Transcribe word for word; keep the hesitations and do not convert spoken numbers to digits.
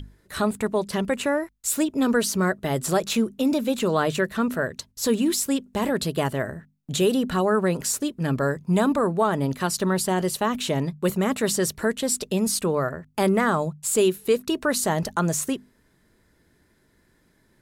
Comfortable temperature? Sleep Number Smart Beds let you individualize your comfort so you sleep better together. J D Power ranks Sleep Number number one in customer satisfaction with mattresses purchased in-store. And now, save fifty percent on the Sleep